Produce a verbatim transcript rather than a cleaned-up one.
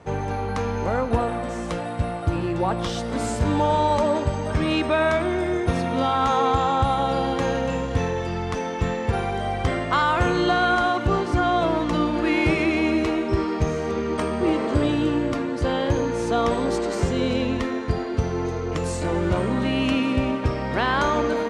Where once we watched the small free birds fly, our love was on the wings, with dreams and songs to sing. It's so lonely round the